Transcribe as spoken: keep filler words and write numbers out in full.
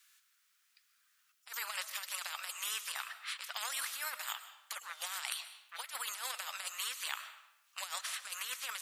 Everyone is talking about magnesium. It's all you hear about. But why? What do we know about magnesium? Well, magnesium is